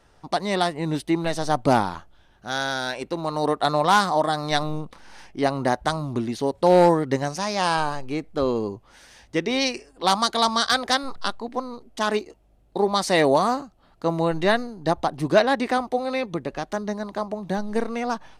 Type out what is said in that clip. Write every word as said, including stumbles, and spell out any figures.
Tempatnya ialah industri Malaysia Sabah. Nah, itu menurut Anolah orang yang yang datang beli soto dengan saya gitu. Jadi lama kelamaan kan aku pun cari rumah sewa, kemudian dapat juga lah di kampung ini berdekatan dengan Kampung Dangger nih lah.